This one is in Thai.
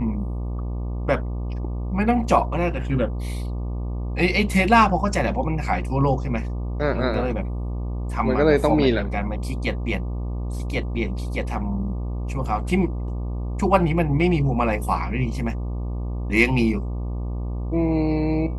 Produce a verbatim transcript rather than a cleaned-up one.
อืมแบบไม่ต้องเจาะก็ได้แต่คือแบบไอ้ไอ้เทสลาพอเข้าใจแหละเพราะมันขายทั่วโลกใช่ไหมอ่าอ่ามันก็เลยแบบมันทำมาก็เลยแบบฟอร์แมต้องมีแหละตเดียวกันมันขี้เกียจเปลี่ยนขี้เกียจเปลี่ยนขี้เกียจทำชั่วคราวที่ทุกวันนี้มันไม่มีพวงมาลัยขวาด้วยนี่ใช่ไหมหรือยังมีอยู่อืม